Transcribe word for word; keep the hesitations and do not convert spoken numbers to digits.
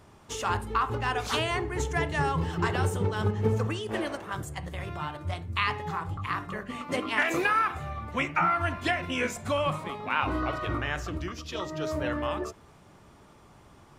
shots, affogato, and ristretto. I'd also love three vanilla pumps at the very bottom, then add the coffee after, then add... Enough! We aren't getting his coffee! Wow, I was getting massive douche chills just there, Mox.